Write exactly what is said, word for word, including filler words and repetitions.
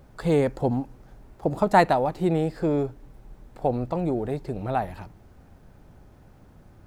โอเคผมผมเข้าใจแต่ว่าทีนี้คือผมต้องอยู่ได้ถึงเมื่อไหร่ครับ